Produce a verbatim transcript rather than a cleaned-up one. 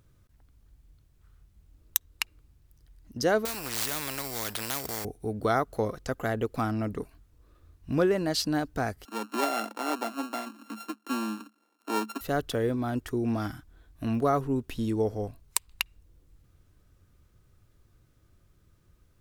Java Museum no wɔ de na wɔ Oguako Takrade kwan no do. Mole National Park yɛbea a ɔba ho ban mfiti wɔ Fiatori Manto ma mboa horo pii wɔ hɔ.